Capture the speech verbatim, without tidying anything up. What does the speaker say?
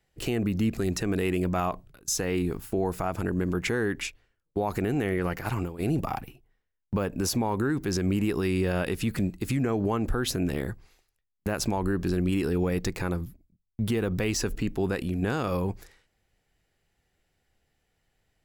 can be deeply intimidating about, say, a four or five hundred member church. Walking in there, you're like, I don't know anybody. But the small group is immediately, uh, if you can, if you know one person there, that small group is immediately a way to kind of get a base of people that you know.